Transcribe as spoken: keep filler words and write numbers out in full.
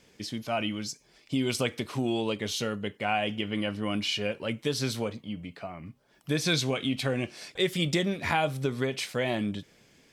who thought he was he was like the cool, like acerbic guy giving everyone shit. Like, this is what you become. This is what you turn. If he didn't have the rich friend,